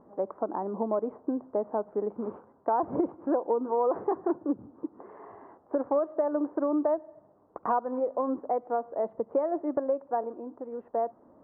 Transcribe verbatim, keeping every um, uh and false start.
weg von einem Humoristen, deshalb fühle ich mich gar nicht so unwohl. Zur Vorstellungsrunde haben wir uns etwas Spezielles überlegt, weil im Interview später